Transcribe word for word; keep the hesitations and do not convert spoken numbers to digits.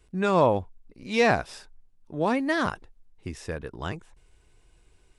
"No, yes. Why not?" he said at length.